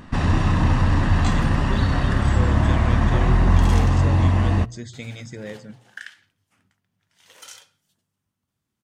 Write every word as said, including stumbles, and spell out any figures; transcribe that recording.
Existing initialization.